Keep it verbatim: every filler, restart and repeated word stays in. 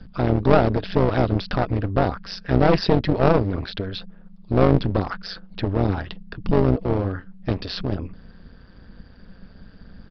I am glad that Phil Adams taught me to box, and I say to all youngsters, learn to box, to ride, to pull an oar, and to swim.